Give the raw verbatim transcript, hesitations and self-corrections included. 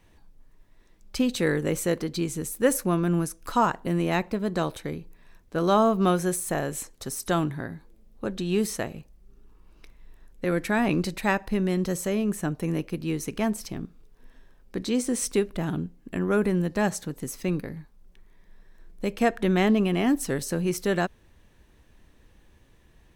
"Teacher," they said to Jesus, "this woman was caught in the act of adultery. The law of Moses says to stone her. What do you say?" They were trying to trap him into saying something they could use against him. But Jesus stooped down and wrote in the dust with his finger. They kept demanding an answer, so he stood up.